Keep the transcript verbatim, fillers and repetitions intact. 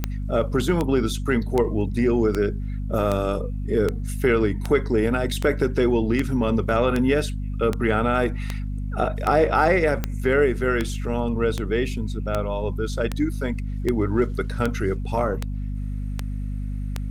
Uh, presumably, the Supreme Court will deal with it uh, fairly quickly, and I expect that they will leave him on the ballot. And yes, uh, Brianna, I, I, I have very, very strong reservations about all of this. I do think it would rip the country apart